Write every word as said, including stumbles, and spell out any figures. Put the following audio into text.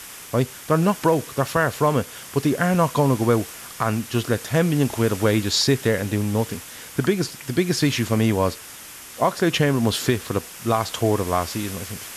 right? They're not broke, they're far from it, but they are not going to go out and just let ten million quid of wages sit there and do nothing. The biggest the biggest issue for me was Oxlade-Chamberlain was fit for the last third of last season, I think.